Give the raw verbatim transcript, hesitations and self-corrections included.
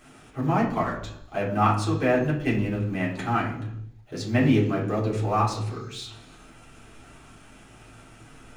For my part, I have not so bad an opinion of mankind as many of my brother philosophers.